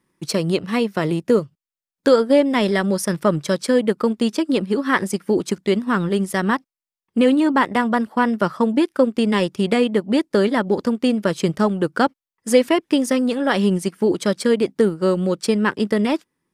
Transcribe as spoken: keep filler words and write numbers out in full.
trải nghiệm hay và lý tưởng. Tựa game này là một sản phẩm trò chơi được công ty trách nhiệm hữu hạn dịch vụ trực tuyến Hoàng Linh ra mắt. Nếu như bạn đang băn khoăn và không biết công ty này thì đây được biết tới là Bộ Thông tin và Truyền thông được cấp giấy phép kinh doanh những loại hình dịch vụ trò chơi điện tử G một trên mạng Internet.